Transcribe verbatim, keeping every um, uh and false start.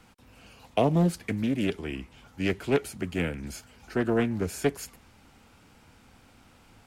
Almost immediately, the eclipse begins, triggering the sixth